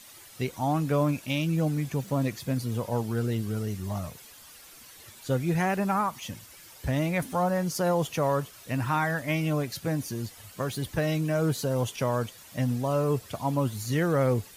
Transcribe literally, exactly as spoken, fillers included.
the ongoing annual mutual fund expenses are really, really low. So if you had an option, paying a front-end sales charge and higher annual expenses versus paying no sales charge and low to almost zero